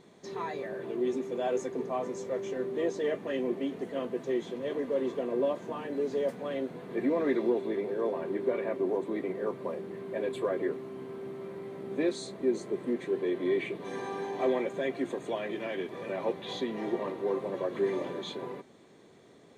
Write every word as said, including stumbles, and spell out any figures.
Tired. The reason for that is the composite structure. This airplane will beat the competition. Everybody's going to love flying this airplane. If you want to be the world's leading airline, you've got to have the world's leading airplane, and it's right here. This is the future of aviation. I want to thank you for flying United, and I hope to see you on board one of our Dreamliners soon.